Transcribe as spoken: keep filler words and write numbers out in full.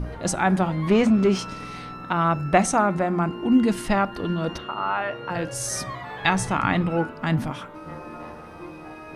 Es ist einfach wesentlich äh, besser, wenn man ungefärbt und neutral als erster Eindruck einfach